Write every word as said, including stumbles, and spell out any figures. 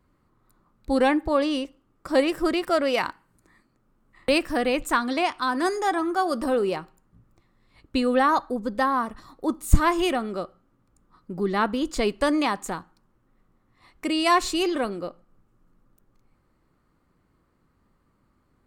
पुरणपोळी खरीखुरी करूया, खरे खरे चांगले आनंद रंग उधळूया. पिवळा उबदार उत्साही रंग, गुलाबी चैतन्याचा क्रियाशील रंग.